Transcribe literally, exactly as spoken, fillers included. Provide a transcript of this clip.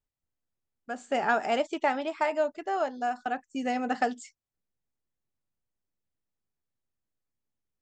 بس عرفتي تعملي حاجة وكده ولا خرجتي زي ما دخلتي؟